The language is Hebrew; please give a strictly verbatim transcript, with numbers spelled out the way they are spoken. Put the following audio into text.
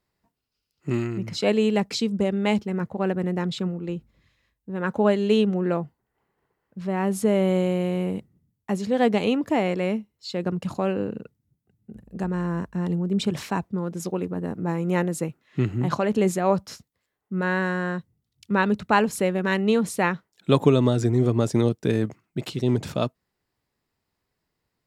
קשה לי להקשיב באמת למה קורה לבן אדם שמולי, ומה קורה לי מולו. ואז אז יש לי רגעים כאלה, שגם ככל, גם הלימודים של פאפ מאוד עזרו לי בעניין הזה. היכולת לזהות מה, מה המטופל עושה ומה אני עושה. לא כל המאזינים והמאזינות מכירים את פאפ.